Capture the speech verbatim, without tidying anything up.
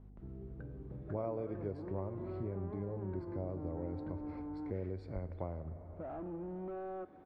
While Eddie gets drunk, he and Dylan discuss the arrest of Scalise and Ryan.